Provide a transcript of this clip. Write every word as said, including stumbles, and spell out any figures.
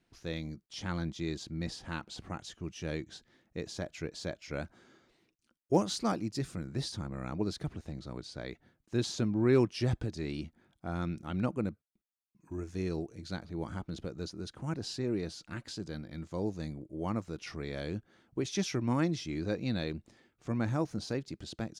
thing, challenges, mishaps, practical jokes, et cetera, et cetera. What's slightly different this time around? Well, there's a couple of things I would say. There's some real jeopardy. Um, I'm not going to reveal exactly what happens, but there's there's quite a serious accident involving one of the trio, which just reminds you that, you know, from a health and safety perspective,